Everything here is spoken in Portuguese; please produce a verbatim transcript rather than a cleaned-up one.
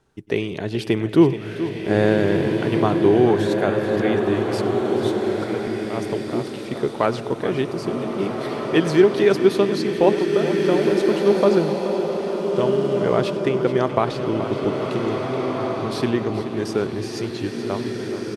E tem, a gente tem muito é, animador, esses caras do três D que são gastam prazo que fica quase de qualquer jeito assim. E eles viram que as pessoas não se importam tanto, então eles continuam fazendo. Então eu acho que tem também uma parte do, do público que não, não se liga muito nessa, nesse sentido e tal.